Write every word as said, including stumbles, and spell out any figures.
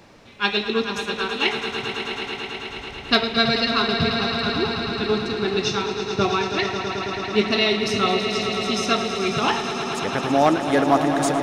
አገልግሎት አሰጣጥ ላይ በበጀት ዓመት የታቀዱ እቅዶችን መነሻ በማድረግ የተለያዩ ስራዎች ሲሰሩ ቆይተዋል። የከተማዋን የልማት እንቅስቃሴ